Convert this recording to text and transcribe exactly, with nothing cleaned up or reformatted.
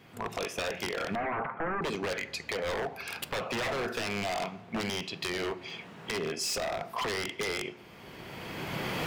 replace that here. And now our code is ready to go, but the other thing um, we need to do is uh, create a